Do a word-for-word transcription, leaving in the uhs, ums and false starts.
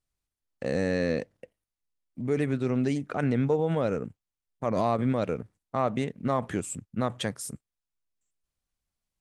Ee, Böyle bir durumda ilk annemi babamı ararım. Pardon, abimi ararım. Abi, ne yapıyorsun? Ne yapacaksın?